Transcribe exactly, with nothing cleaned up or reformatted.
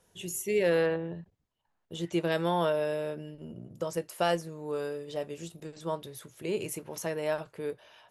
Tu sais, euh, j'étais vraiment euh, dans cette phase où euh, j'avais juste besoin de souffler. Et c'est pour ça d'ailleurs que